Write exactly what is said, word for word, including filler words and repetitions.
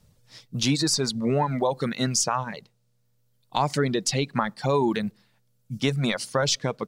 Jesus' warm welcome inside, offering to take my coat and give me a fresh cup of